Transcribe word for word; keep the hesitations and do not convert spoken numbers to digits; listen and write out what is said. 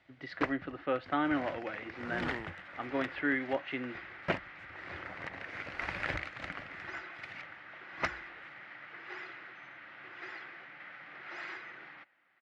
discovering for the first time in a lot of ways, and then mm. I'm going through watching